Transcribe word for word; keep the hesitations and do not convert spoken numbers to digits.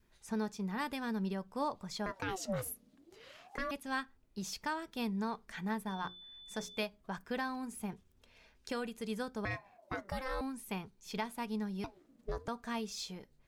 その地ならではの魅力をご紹介します。今月は石川県の金沢、そして和倉温泉、強立リゾートは和倉温泉、白鷺の湯、能登海舟、